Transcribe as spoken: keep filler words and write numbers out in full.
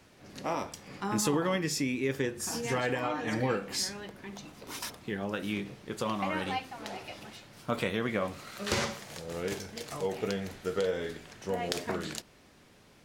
Ah. Oh. And so we're going to see if it's yeah, dried out and works. They're really crunchy. Here, I'll let you. It's on already. I don't like them when they get mushy. Okay, here we go. All right, opening the bag. Drum roll three.